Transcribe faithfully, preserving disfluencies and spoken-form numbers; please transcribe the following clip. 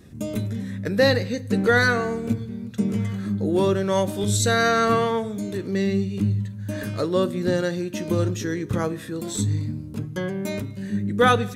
and then it hit the ground. What an awful sound it made. I love you, then I hate you, but I'm sure you probably feel the same. You probably feel